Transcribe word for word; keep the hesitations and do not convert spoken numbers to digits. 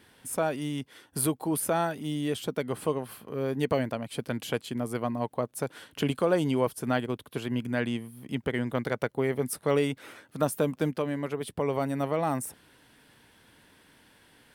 i Zukusa i jeszcze tego, for, nie pamiętam jak się ten trzeci nazywa na okładce, czyli kolejni łowcy nagród, którzy mignęli w Imperium kontratakuje, więc z kolei w następnym tomie może być polowanie na Valance.